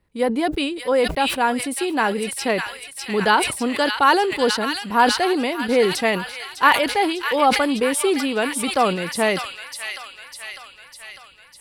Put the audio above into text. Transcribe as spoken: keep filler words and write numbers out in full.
यद्यपि ओ एकटा फ्रांसीसी नागरिक छथि मुदा हुनकर पालन पोषण भारतहि मे भेल छनि आ एतहि ओ अपन बेसी जीवन बितौने छथि।